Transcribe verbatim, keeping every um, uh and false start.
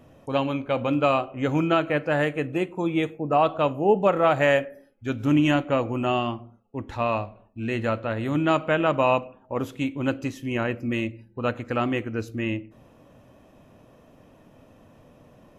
खुदावंद का बंदा यूहन्ना कहता है कि देखो ये खुदा का वो बर्रा है जो दुनिया का गुनाह उठा ले जाता है। यूहन्ना पहला बाब और उसकी उनतीसवीं आयत में खुदा के कलाम अक़दस में